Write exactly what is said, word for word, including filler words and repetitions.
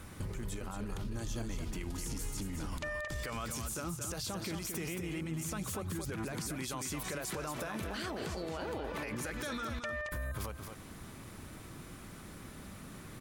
plus durable n'a jamais été aussi stimulant. Comment tu te sens? Sachant que Listerine élimine cinq fois plus de plaques sous les gencives que la soie dentaire? Wow! Wow! Exactement! Votre, votre